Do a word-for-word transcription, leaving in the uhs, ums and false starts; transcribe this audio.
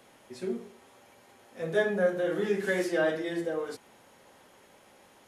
Who? And then the, the really crazy ideas that was